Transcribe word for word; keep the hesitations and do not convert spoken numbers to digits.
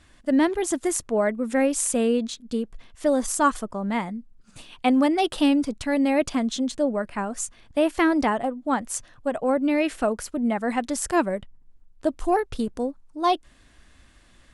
The members of this board were very sage, deep, philosophical men, and when they came to turn their attention to the workhouse, they found out at once what ordinary folks would never have discovered. The poor people liked